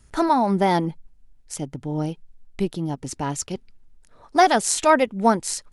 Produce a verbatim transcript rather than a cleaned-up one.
"Come on, then," said the boy, picking up his basket. "Let us start at once.